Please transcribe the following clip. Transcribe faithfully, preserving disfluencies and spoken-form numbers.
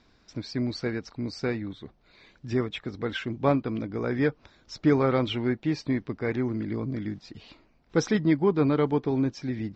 всему Советскому Союзу. Девочка с большим бантом на голове спела оранжевую песню и покорила миллионы людей. В последние годы она работала на телевидении.